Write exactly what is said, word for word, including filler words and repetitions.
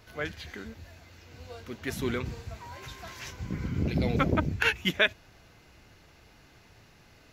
Мальчиками. Под писулем. Никому. Я